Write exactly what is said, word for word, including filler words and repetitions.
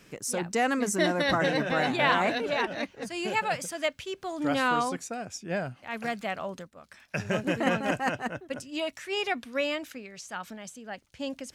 So yeah. denim is another part of your brand, yeah, right? Yeah. So you have a, so that people Dress know. Dress for success. Yeah. I read that older book. But you create a brand for yourself, and I see like pink is